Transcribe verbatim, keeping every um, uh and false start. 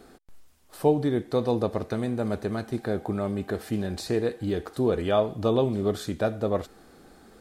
Fou director del Departament de Matemàtica Econòmica Financera i Actuarial de la Universitat de Barcelona.